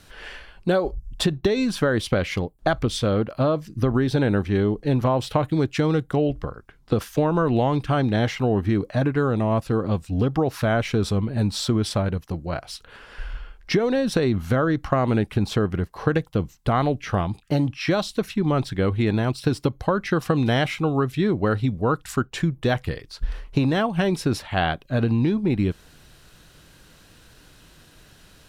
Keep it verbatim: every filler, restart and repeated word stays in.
Now, today's very special episode of The Reason Interview involves talking with Jonah Goldberg, the former longtime National Review editor and author of Liberal Fascism and Suicide of the West. Jonah is a very prominent conservative critic of Donald Trump, and just a few months ago, he announced his departure from National Review, where he worked for two decades. He now hangs his hat at a new media